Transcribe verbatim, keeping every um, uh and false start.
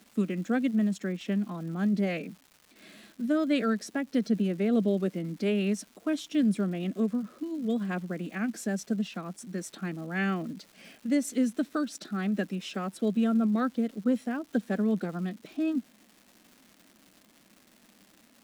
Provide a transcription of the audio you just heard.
Food and Drug Administration on Monday. Though they are expected to be available within days, questions remain over who will have ready access to the shots this time around. This is the first time that these shots will be on the market without the federal government paying